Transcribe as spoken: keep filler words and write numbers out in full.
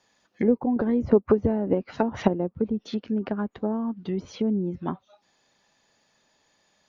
Le Congrès s'opposa avec force à la politique migratoire du sionisme.